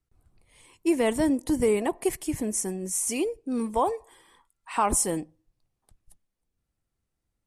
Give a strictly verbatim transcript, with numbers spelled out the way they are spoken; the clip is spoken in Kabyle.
Iberdan n tudrin akk kifkif-nsen, zzin, nnḍen, ḥeṛsen.